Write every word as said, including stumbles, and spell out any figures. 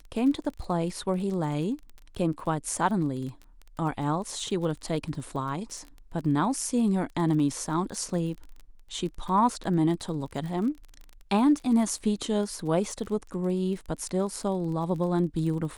came to the place where he lay, came quite suddenly, or else she would have taken to flight. But now seeing her enemy sound asleep, she paused a minute to look at him, and in his features, wasted with grief but still so lovable and beautiful,